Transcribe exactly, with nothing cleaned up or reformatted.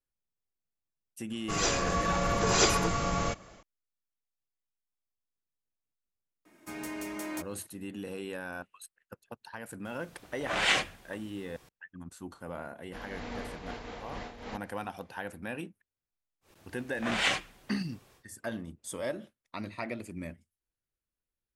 تيجي آه، نلعب انا وانت عروستي. عروستي دي اللي هي، بص انت بتحط حاجه في دماغك، اي حاجه، اي حاجه ممسوكه بقى، اي حاجه جت في دماغك تحطها، وانا كمان هحط حاجه في دماغي، وتبدا ان انت تسالني سؤال عن الحاجه اللي في دماغي.